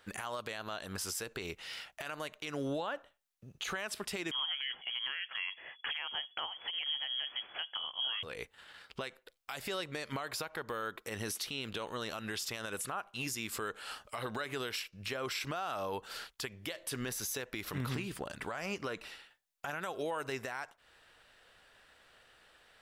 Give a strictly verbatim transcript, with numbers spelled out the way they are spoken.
Alabama and Mississippi. And I'm like, in what transportative... Like, I feel like Mark Zuckerberg and his team don't really understand that it's not easy for a regular Joe Schmo to get to Mississippi from mm-hmm. Cleveland, right? Like, I don't know. Or are they that